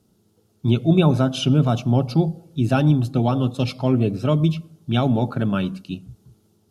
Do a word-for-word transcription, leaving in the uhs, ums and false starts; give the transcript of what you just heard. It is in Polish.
"Nie umiał zatrzymywać moczu i zanim zdołano cośkolwiek zrobić, miał mokre majtki."